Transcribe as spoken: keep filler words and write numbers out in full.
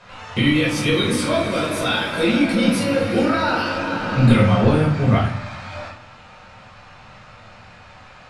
Если вы схватываться, крикните «Ура!» Громовое «Ура!».